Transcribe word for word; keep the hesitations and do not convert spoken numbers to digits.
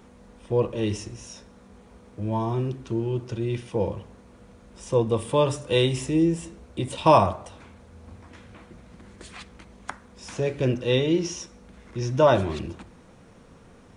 four aces. One, two, three, four. So the first aces, it's heart. Second ace is diamond.